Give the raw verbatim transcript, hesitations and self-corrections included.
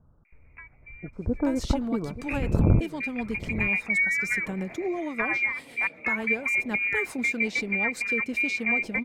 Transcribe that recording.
passe chez moi, qui pourrait être éventuellement décliné en France parce que c'est un atout. En revanche, par ailleurs, ce qui n'a pas fonctionné chez moi ou ce qui a été fait chez moi qui est vraiment